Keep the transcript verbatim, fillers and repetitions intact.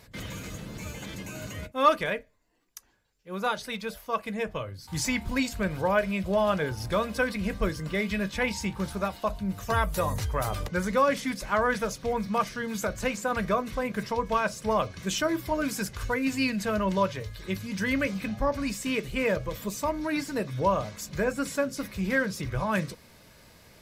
Okay. It was actually just fucking hippos. You see policemen riding iguanas, gun-toting hippos engage in a chase sequence with that fucking crab dance crab. There's a guy who shoots arrows that spawns mushrooms that takes down a gunplane controlled by a slug. The show follows this crazy internal logic. If you dream it, you can probably see it here, but for some reason it works. There's a sense of coherency behind